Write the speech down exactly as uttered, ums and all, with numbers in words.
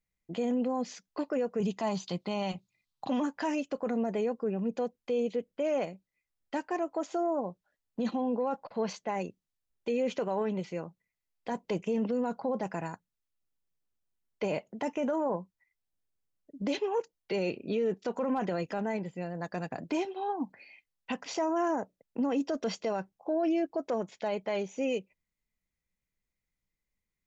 原文をすっごくよく理解してて、細かいところまでよく読み取っているって、だからこそ、日本語はこうしたいっていう人が多いんですよ。だって原文はこうだからって。だけど、でもっていうところまではいかないんですよね、なかなか。でも、作者は、の意図としては、こういうことを伝えたいし、